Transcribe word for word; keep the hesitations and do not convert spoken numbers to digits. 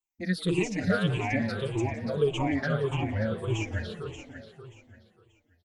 It is to